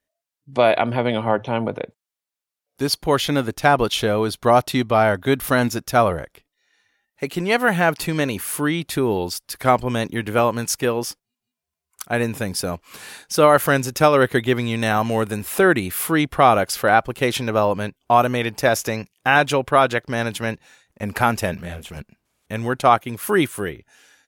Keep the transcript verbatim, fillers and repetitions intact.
but I'm having a hard time with it. This portion of the Tablet Show is brought to you by our good friends at Telerik. Hey, can you ever have too many free tools to complement your development skills? I didn't think so. So our friends at Telerik are giving you now more than thirty free products for application development, automated testing, agile project management, and content management. And we're talking free free.